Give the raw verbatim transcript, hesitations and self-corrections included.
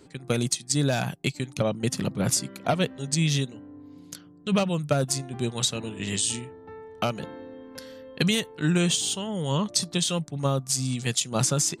que nous allons étudier là et que nous sommes capables de mettre en pratique. Avec nous, dirigez-nous. Nous ne pouvons pas dire, nous prions au nom de Jésus. Amen. Eh bien, leçon, hein, petite leçon pour mardi vingt-huit mars, c'est